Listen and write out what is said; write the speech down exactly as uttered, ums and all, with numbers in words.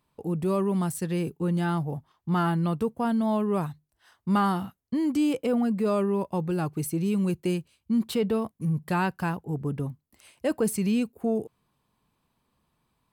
ụdị ọrụ masịrị onye ahụ ma nọdụkwa n'ọrụ a. Ma ndị enweghị ọrụ ọbụla kwesịrị inweta nchedo nke aka obodo. Ekwesịrị ikwu